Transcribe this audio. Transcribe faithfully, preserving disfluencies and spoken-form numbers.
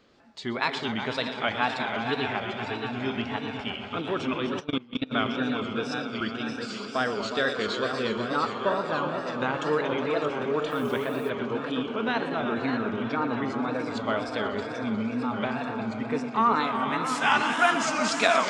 To actually, because I, I had to, I really had to, because I really had to pee. Unfortunately, between me and the bathroom was this freaking spiral staircase. Luckily, I did not fall down that or any of the other four times I had to get up and go pee. But that is neither here nor there. John, the reason why there's a spiral staircase between me and my bathroom is because I am in San Francisco!